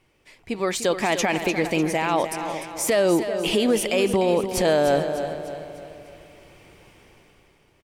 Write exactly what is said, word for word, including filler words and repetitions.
People were still kind of trying to figure things out. So he was able to